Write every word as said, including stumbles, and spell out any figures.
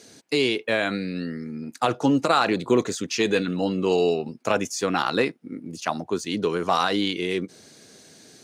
E um, al contrario di quello che succede nel mondo tradizionale, diciamo così, dove vai e